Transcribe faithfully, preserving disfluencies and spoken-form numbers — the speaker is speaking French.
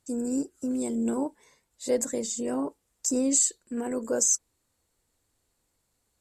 Pini, Imielno, Jedrzejio, Kijś, Malogórski.